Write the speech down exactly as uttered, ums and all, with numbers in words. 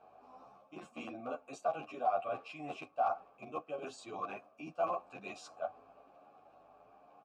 Il film è stato girato a Cinecittà in doppia versione italo-tedesca.